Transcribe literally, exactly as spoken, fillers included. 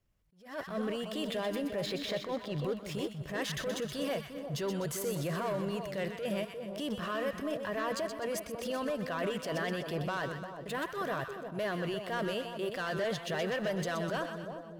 यह अमरीकी ड्राइविंग प्रशिक्षकों की बुद्धि भ्रष्ट हो चुकी है, जो मुझसे यह उम्मीद करते हैं कि भारत में अराजक परिस्थितियों में गाड़ी चलाने के बाद रातों रात मैं अमेरिका में एक आदर्श ड्राइवर बन जाऊंगा।